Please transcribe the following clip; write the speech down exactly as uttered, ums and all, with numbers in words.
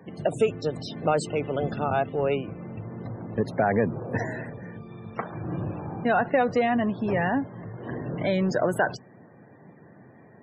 It affected most people in Kaiapoi. It's buggered. Yeah, I fell down in here and I was up